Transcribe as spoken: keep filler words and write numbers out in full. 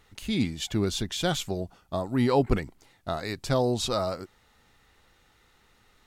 keys to a successful uh, reopening. Uh, it tells uh,